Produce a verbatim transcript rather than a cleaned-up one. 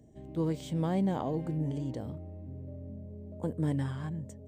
durch meine Augenlider und meine Hand.